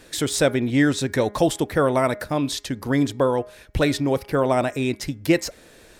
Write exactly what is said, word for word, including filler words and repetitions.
Six or seven years ago, Coastal Carolina comes to Greensboro, plays North Carolina A and T, gets